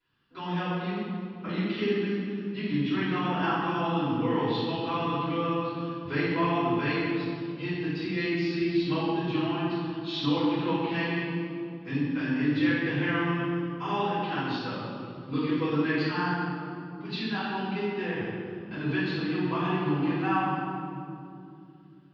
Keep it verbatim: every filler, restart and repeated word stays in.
Gonna help you? Are you kidding me? You can drink all the alcohol in the world, smoke all the drugs, vape all the vapors, hit the T H C, smoke the joints, snort the cocaine, and uh, inject the heroin, all that kind of stuff. Looking for the next high, but you're not gonna get there. And eventually your body gonna give out.